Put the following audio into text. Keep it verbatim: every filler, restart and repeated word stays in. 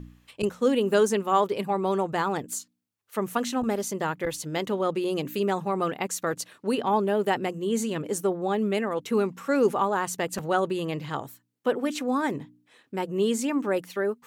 including those involved in hormonal balance. From functional medicine doctors to mental well-being and female hormone experts, we all know that magnesium is the one mineral to improve all aspects of well-being and health. But which one? Magnesium Breakthrough